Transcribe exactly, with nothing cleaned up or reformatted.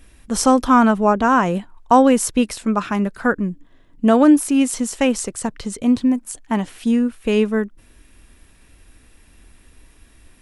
The Sultan of Wadai always speaks from behind a curtain. No one sees his face except his intimates and a few favored